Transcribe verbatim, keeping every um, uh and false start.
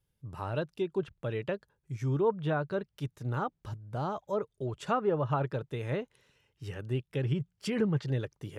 भारत के कुछ पर्यटक यूरोप जाकर कितना भद्दा और ओछा व्यवहार करते हैं, यह देख कर ही चिढ़ मचने लगती है।